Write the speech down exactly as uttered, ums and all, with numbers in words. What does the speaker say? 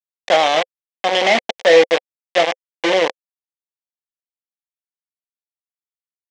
song on an episode of Doctor Who.